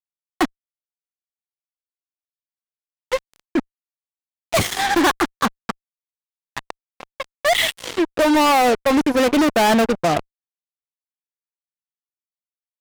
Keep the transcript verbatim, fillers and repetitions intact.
como, como si fuera que no estaban ocupados.